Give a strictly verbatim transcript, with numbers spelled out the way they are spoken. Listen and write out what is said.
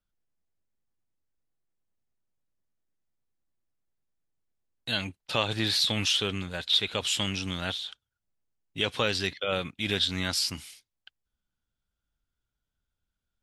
Yani tahlil sonuçlarını ver, check-up sonucunu ver. Yapay zeka ilacını yazsın.